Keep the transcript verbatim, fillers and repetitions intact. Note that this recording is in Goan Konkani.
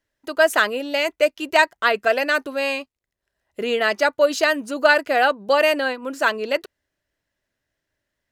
तुका सांगिल्लें तें कित्याक आयकलें ना तुवें? रिणाच्या पयश्यान जुगार खेळप बरें न्हय म्हूण सांगिल्लें तुका.